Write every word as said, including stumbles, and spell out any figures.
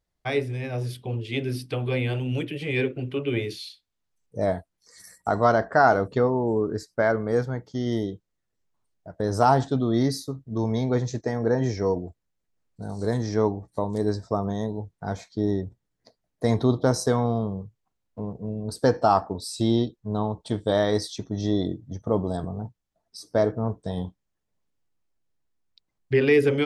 né, as escondidas estão ganhando muito dinheiro com tudo isso. É. Agora, cara, o que eu espero mesmo é que, apesar de tudo isso, domingo a gente tem um grande jogo, né? Um grande jogo, Palmeiras e Flamengo. Acho que tem tudo para ser um, um, um espetáculo, se não tiver esse tipo de, de problema, né? Espero que não tenha. Beleza, meu